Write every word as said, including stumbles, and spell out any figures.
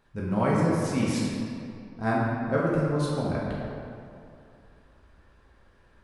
The noise had ceased, and everything was quiet.